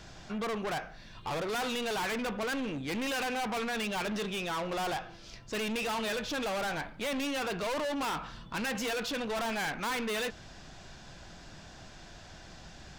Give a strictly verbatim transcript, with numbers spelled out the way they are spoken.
நண்பரும் கூட. அவர்களால் நீங்கள் அடைந்த பலன் எண்ணில் அடங்கா பலனை நீங்க அடைஞ்சிருக்கீங்க அவங்களால. சரி, இன்னைக்கு அவங்க எலெக்ஷன்ல வராங்க, ஏன் நீங்க அதை கௌரவமா அண்ணாச்சி எலெக்ஷனுக்கு வராங்க, நான் இந்த